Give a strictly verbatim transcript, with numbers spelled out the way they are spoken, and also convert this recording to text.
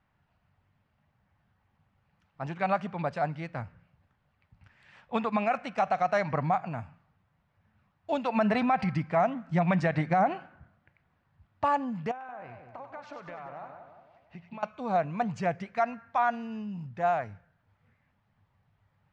Lanjutkan lagi pembacaan kita. Untuk mengerti kata-kata yang bermakna. Untuk menerima didikan yang menjadikan pandai. Tahukah saudara, hikmat Tuhan menjadikan pandai.